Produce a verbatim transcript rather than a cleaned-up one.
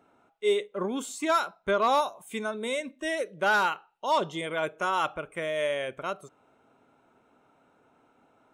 e Russia, però finalmente da oggi in realtà, perché tra l'altro